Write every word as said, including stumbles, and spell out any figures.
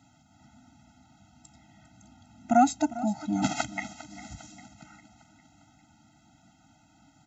Просто кухня.